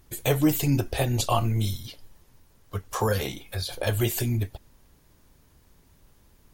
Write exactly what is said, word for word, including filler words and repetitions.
if everything depends on me, but pray as if everything depends